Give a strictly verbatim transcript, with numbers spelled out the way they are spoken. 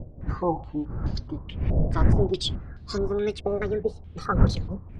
Хоо хөө. Зодсон гэж хангамж байгаа юм биш. Хангамж юм.